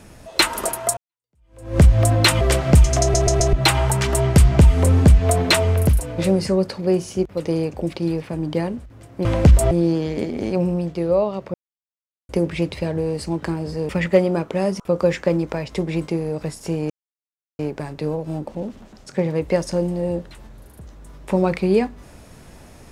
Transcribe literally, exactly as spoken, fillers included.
Je me suis retrouvée ici pour des conflits familiaux. Et ils m'ont mis dehors. Après, j'étais obligée de faire le cent quinze. Enfin, je gagnais ma place. Enfin, quand je ne gagnais pas, j'étais obligée de rester ben, dehors en gros. Parce que j'avais personne pour m'accueillir.